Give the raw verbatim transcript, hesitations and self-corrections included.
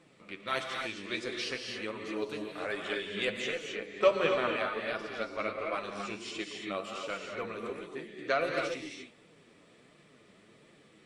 piętnaście tysięcy więcej trzech milionów złotych, ale jeżeli nie przejdzie, to my mamy jako miasto zagwarantowany zrzut ścieków na oczyszczalni do Mlekowity i dalej te ścieki.